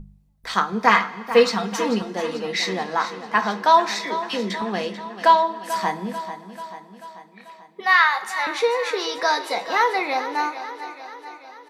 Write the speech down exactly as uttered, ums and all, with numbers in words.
唐代非常著名的一位诗人了，他和高适并称为高岑。那岑参是一个怎样的人呢？